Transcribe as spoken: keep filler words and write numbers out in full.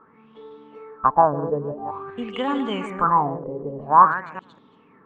Patangeli, il grande esponente del Raja